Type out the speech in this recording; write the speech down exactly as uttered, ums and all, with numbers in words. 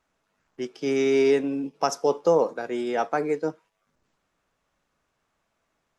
bikin pas foto dari apa gitu.